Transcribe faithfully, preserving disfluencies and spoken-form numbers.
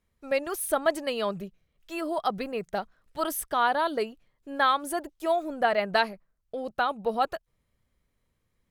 ਮੈਨੂੰ ਸਮਝ ਨਹੀਂ ਆਉਂਦੀ ਕੀ ਉਹ ਅਭਿਨੇਤਾ ਪੁਰਸਕਾਰਾਂ ਲਈ ਨਾਮਜ਼ਦ ਕਿਉਂ ਹੁੰਦਾ ਰਹਿੰਦਾ ਹੈ। ਉਹ ਤਾਂ ਬਹੁਤ